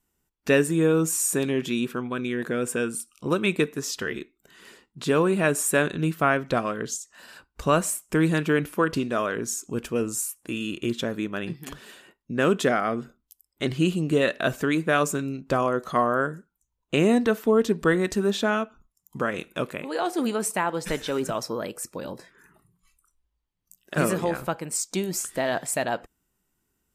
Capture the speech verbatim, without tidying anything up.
Desio Synergy from one year ago says, let me get this straight. Joey has seventy-five dollars plus three hundred fourteen dollars, which was the H I V money. Mm-hmm. No job, and he can get a three thousand dollars car and afford to bring it to the shop? Right, okay. We also, we've established that Joey's also, like, spoiled. He's oh, a whole yeah. fucking stew set up, set up.